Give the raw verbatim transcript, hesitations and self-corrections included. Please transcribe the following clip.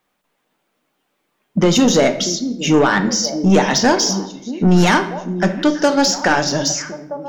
De Joseps, Joans i ases, n'hi ha a totes les cases.